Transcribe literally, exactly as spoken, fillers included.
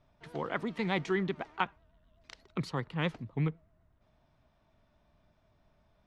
For everything I dreamed about. I, I'm sorry, can I have a moment?